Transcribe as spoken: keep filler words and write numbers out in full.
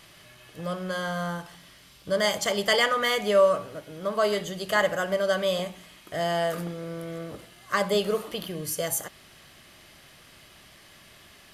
non, non è, cioè l'italiano medio, non voglio giudicare, però almeno da me, ehm, ha dei gruppi chiusi.